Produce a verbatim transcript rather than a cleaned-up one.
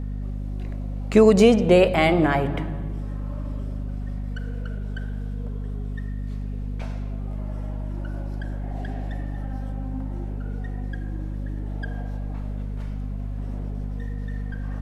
Q G is day and night.